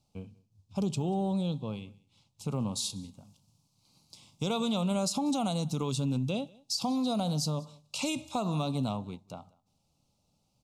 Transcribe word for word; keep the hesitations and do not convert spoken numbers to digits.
하루 종일 거의 틀어놓습니다. 여러분이 어느 날 성전 안에 들어오셨는데 성전 안에서 케이팝 음악이 나오고 있다.